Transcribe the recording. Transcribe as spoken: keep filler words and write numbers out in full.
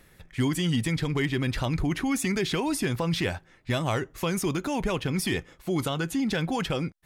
如今已经成为人们长途出行的首选方式。然而，繁琐的购票程序、复杂的进展过程，